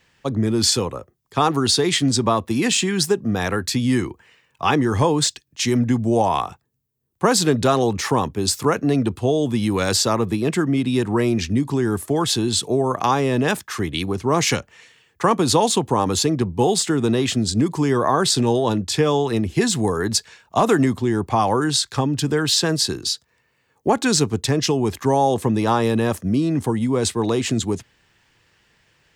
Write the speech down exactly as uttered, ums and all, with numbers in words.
Minnesota. Conversations about the issues that matter to you. I'm your host, Jim Dubois. President Donald Trump is threatening to pull the U S out of the Intermediate Range Nuclear Forces, or I N F, treaty with Russia. Trump is also promising to bolster the nation's nuclear arsenal until, in his words, other nuclear powers come to their senses. What does a potential withdrawal from the I N F mean for U S relations with